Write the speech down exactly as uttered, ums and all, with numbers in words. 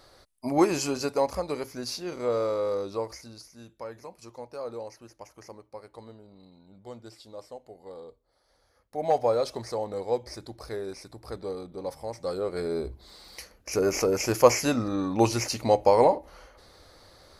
Oui, je- j'étais en train de réfléchir, euh, genre si, si, par exemple je comptais aller en Suisse parce que ça me paraît quand même une, une bonne destination pour, euh, pour mon voyage, comme c'est en Europe, c'est tout près, c'est tout près de, de la France d'ailleurs et c'est c'est- c'est facile logistiquement parlant.